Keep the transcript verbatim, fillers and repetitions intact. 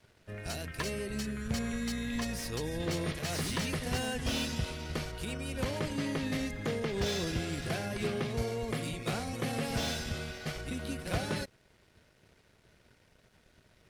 明けるそう確かに君の言う通りだよ今なら生き返る